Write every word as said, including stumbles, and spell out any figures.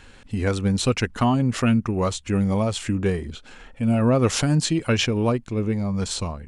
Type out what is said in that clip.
He has been such a kind friend to us during the last few days, and I rather fancy I shall like living on this side.